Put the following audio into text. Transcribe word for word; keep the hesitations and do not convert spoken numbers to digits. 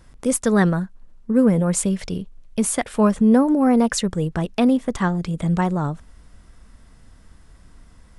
This dilemma, ruin or safety, is set forth no more inexorably by any fatality than by love.